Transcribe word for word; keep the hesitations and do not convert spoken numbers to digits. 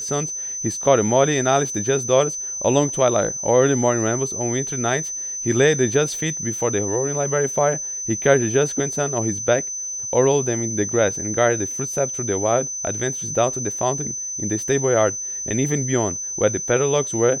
suns, he scouted Molly and Alice, the Just daughters, along twilight or early morning rambles on winter nights. He laid the Just feet before the roaring library fire. He carried the Just grandson on his back, or rolled them in the grass, and guarded the footsteps through the wild adventures down to the fountain in the stable yard, and even beyond, where the padlocks were